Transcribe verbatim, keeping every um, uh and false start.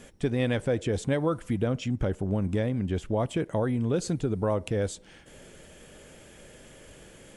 to the N F H S Network. If you don't, you can pay for one game and just watch it, or you can listen to the broadcast